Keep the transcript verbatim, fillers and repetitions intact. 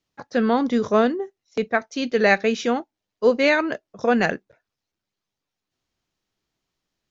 Le département du Rhône fait partie de la région Auvergne-Rhône-Alpes.